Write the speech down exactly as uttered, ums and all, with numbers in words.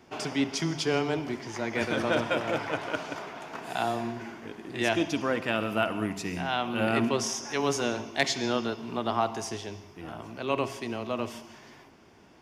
To be too German, because I get a lot of... Uh, um, it's yeah. good to break out of that routine. Um, um, it was it was a actually not a not a hard decision. Yeah. Um, a lot of you know a lot of